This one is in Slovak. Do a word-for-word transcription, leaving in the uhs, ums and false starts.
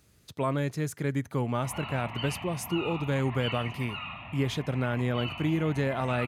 V planéte s kreditkou Mastercard bez plastu od vé ú bé banky. Je šetrná nielen k prírode, ale aj